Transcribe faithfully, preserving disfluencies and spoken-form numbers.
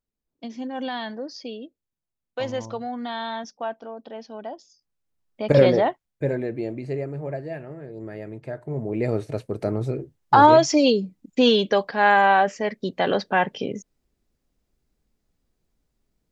Es en Orlando, sí. Pues es Oh. como unas cuatro o tres horas de aquí Pero, a el- allá. pero el Airbnb sería mejor allá, ¿no? En Miami queda como muy lejos, transportarnos, eh, no Ah, sé. sí, sí, toca cerquita los parques.